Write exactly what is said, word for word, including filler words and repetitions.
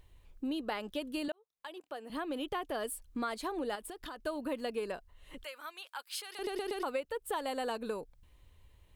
मी बँकेत गेलो आणि पंधरा मिनिटातच माझ्या मुलाचं खातं उघडलं गेलं, तेव्हा मी अक्षरशः हवेतच चालायला लागलो.